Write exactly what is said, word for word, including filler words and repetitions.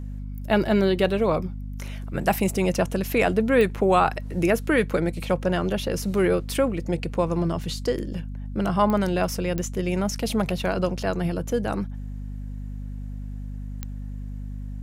en, en ny garderob? Men där finns det inget rätt eller fel. Det beror ju på, dels beror det på hur mycket kroppen ändrar sig, så beror det otroligt mycket på vad man har för stil. Men har man en lös och ledig stil innan så kanske man kan köra de kläderna hela tiden.